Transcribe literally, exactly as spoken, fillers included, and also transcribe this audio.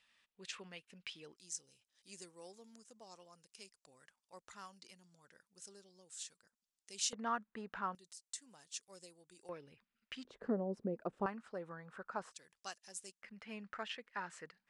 which will make them peel easily. Either roll them with a bottle on the cake board or pound in a mortar with a little loaf sugar. They should not be pounded too much or they will be oily. Peach kernels make a fine flavoring for custard, but as they contain prussic acid,